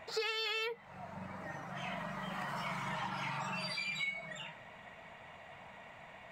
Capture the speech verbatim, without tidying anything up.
शेर।